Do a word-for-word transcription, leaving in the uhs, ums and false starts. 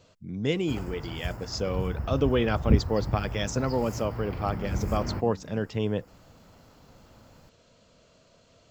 mini witty episode of the Witty Not Funny Sports Podcast, the number one self-rated podcast about sports entertainment.